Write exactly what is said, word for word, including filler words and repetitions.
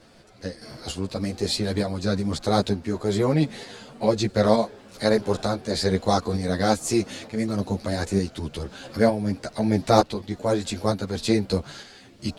Beh, assolutamente sì, l'abbiamo già dimostrato in più occasioni, oggi però era importante essere qua con i ragazzi che vengono accompagnati dai tutor. Abbiamo aumentato di quasi il cinquanta per cento i,